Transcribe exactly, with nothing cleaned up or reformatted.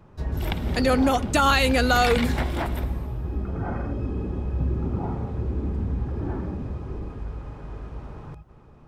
And you're not dying alone.